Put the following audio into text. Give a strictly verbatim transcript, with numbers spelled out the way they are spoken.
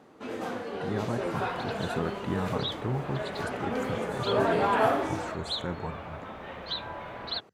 Die Arbeit von Professor Djawa Dorosch ist ebenfalls mit dem Aufsichtsausschuss verbunden.